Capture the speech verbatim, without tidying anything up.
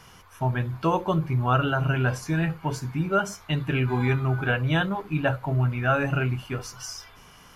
Fomentó continuar las relaciones positivas entre el gobierno ucraniano y las comunidades religiosas.